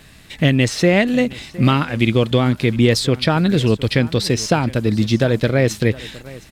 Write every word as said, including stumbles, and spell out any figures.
N S L, ma vi ricordo anche B S O Channel sull'ottocentosessanta del digitale terrestre